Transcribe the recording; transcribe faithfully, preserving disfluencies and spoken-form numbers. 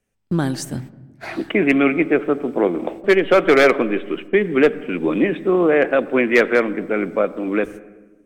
Μάλιστα. Εκεί δημιουργείται αυτό το πρόβλημα. Περισσότερο έρχονται στο σπίτι, βλέπει τους γονείς του, που ενδιαφέρουν κτλ. Τον βλέπει